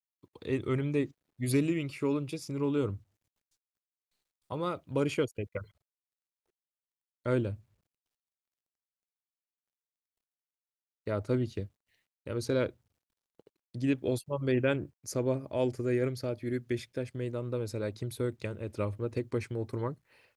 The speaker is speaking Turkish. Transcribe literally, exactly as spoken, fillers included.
E, önümde yüz elli bin kişi olunca sinir oluyorum. Ama barışıyoruz tekrar. Öyle. Ya tabii ki. Ya mesela gidip Osman Bey'den sabah altıda yarım saat yürüyüp Beşiktaş meydanda mesela kimse yokken etrafımda tek başıma oturmak